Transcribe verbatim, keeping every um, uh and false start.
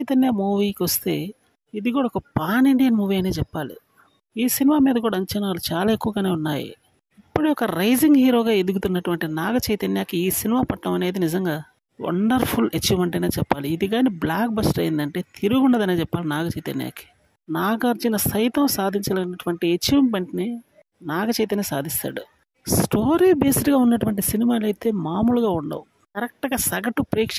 చైతన్య మూవీకి వస్తే ఇది కూడా ఒక పాన్ ఇండియన్ మూవీ అనే చెప్పాలి. ఈ సినిమా మీద కూడా అంచనాలు చాలా ఎక్కువగానే ఉన్నాయి. ఇప్పుడే ఒక రైజింగ్ హీరోగా ఎదుగుతున్నటువంటి నాగ చైతన్యకి ఈ సినిమా పట్టడం అనేది నిజంగా వండర్ఫుల్ అచీవ్మెంట్ అనే చెప్పాలి. ఇది కానీ బ్లాక్ బస్టర్ అయిందంటే తిరుగుండదనే చెప్పాలి నాగ చైతన్యకి. నాగార్జున సైతం సాధించలేనటువంటి అచీవ్మెంట్ని నాగ చైతన్య సాధిస్తాడు. స్టోరీ బేస్డ్గా ఉన్నటువంటి సినిమాలు అయితే మామూలుగా ఉండవు. కరెక్ట్గా సగటు ప్రేక్ష